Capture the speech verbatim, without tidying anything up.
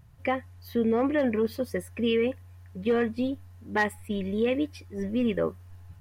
Su nombre en ruso se escribe Georgi Vasilievich Sviridov.